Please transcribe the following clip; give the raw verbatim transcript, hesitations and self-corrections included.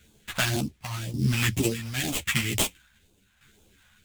found by manipulating math page.